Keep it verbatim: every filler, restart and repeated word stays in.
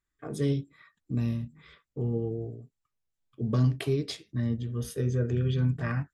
fazer, né, o, o banquete, né, de vocês ali, o jantar.